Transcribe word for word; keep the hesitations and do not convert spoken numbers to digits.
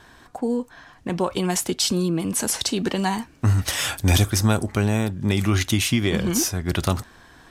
nebo investiční mince stříbrné. Mm-hmm. Neřekli jsme úplně nejdůležitější věc. Mm-hmm. Kdo tam